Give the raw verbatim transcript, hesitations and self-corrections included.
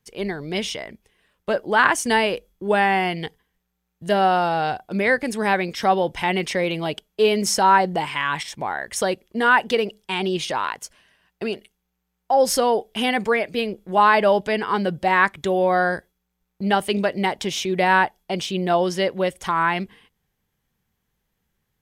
intermission. But last night when the Americans were having trouble penetrating like inside the hash marks, like not getting any shots. I mean, also Hannah Brandt being wide open on the back door, nothing but net to shoot at, and she knows it with time.